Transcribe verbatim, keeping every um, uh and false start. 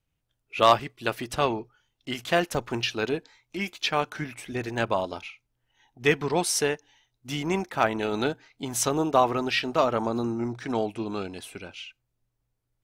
Rahip Lafitau, ilkel tapınçları ilk çağ kültlerine bağlar. De Brosse, dinin kaynağını insanın davranışında aramanın mümkün olduğunu öne sürer.